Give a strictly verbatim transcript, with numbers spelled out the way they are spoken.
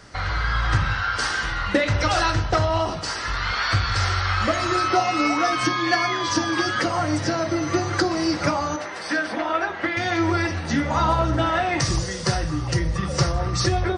Teka lang to ไม่รู้โดนอะไรทั้งนั้นฉันก็ขอให้เธอเป็นเพื่อนคุยก่อน Just wanna be with you all night ที่ไม่ได้มีคืนที่สองฉันก็